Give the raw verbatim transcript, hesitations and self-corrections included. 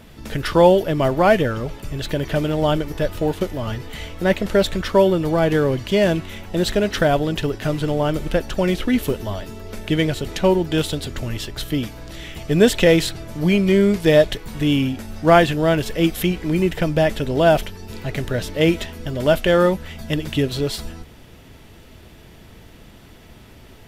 Control and my right arrow, and it's going to come in alignment with that four foot line. And I can press Control and the right arrow again, and it's going to travel until it comes in alignment with that twenty-three foot line, giving us a total distance of twenty-six feet. In this case, we knew that the rise and run is eight feet, and we need to come back to the left. I can press eight and the left arrow, and it gives us